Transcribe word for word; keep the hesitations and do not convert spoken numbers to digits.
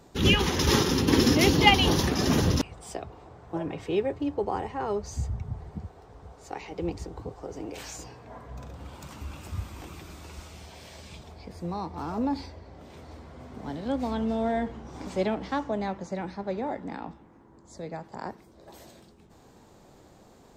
There's Jenny. So, one of my favorite people bought a house, so I had to make some cool closing gifts. His mom wanted a lawnmower because they don't have one now because they don't have a yard now. So we got that.